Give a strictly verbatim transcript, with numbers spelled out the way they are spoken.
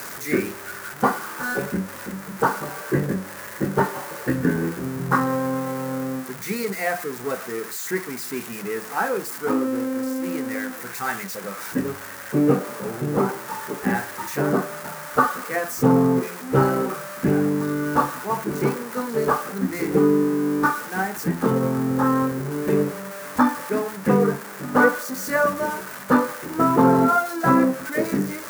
G. G and F is what the, strictly speaking, it is. I always throw the, the C in there for timing, so I go, at the child, cats, walk and jingle in the midnights and don't go to Gypsy Silver, more like crazy.